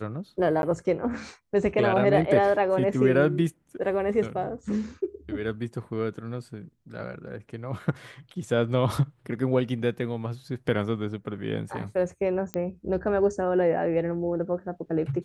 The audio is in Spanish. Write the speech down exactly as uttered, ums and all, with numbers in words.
Tronos? No, la verdad es que no. Pensé que no, era, Claramente, era si dragones te hubieras y visto, dragones y no, espadas. si hubieras visto Juego de Tronos, eh, la verdad es que no. Quizás no. Creo que en Walking Dead tengo más esperanzas de Ah, supervivencia. pero es que no sé, nunca me ha gustado la idea de vivir en un mundo post-apocalíptico.